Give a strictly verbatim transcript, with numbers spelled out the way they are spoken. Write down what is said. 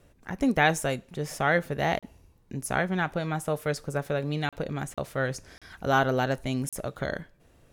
I think that's like just sorry for that. And sorry for not putting myself first, because I feel like me not putting myself first allowed a lot of things to occur.